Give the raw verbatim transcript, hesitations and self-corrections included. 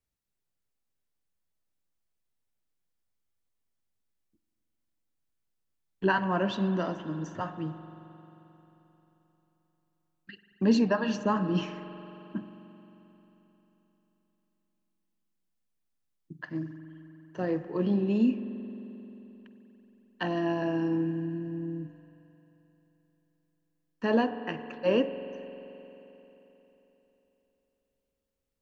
لا انا معرفش مين ده اصلا، مش صاحبي. ماشي، ده مش صاحبي. اوكي. طيب قولي لي. آم... ثلاث اكلات